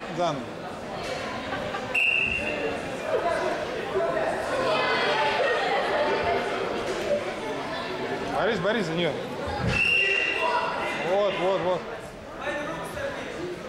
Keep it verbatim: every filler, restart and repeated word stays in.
Заново. Борис, Борис, за нее. Вот, вот, вот.